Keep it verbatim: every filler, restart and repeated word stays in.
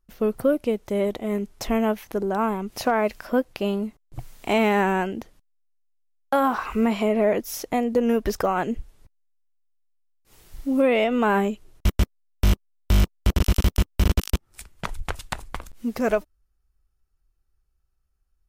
for quick it did and turn off the lamp. Tried cooking and oh, my head hurts and the noob is gone. Where am I? Gotta